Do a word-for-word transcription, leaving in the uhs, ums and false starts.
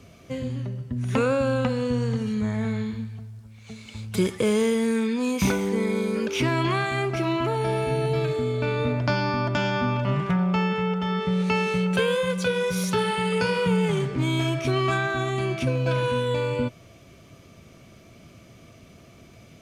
Never amount to anything. Come on, come on. But just let me. Come on, come on.